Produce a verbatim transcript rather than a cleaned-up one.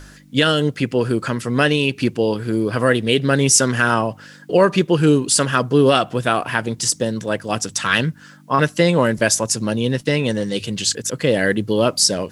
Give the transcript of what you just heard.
young, people who come from money, people who have already made money somehow, or people who somehow blew up without having to spend like lots of time on a thing or invest lots of money in a thing. And then they can just, it's okay, I already blew up. So